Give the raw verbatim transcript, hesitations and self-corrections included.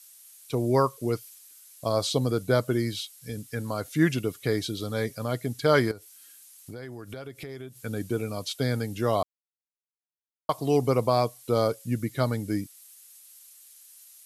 to work with uh, some of the deputies in, in my fugitive cases. And they, and I can tell you, they were dedicated and they did an outstanding job. Talk a little bit about uh, you becoming the